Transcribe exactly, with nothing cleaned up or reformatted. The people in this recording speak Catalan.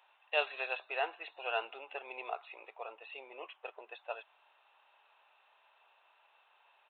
Els i les aspirants disposaran d'un termini màxim de quaranta-cinc minuts per contestar les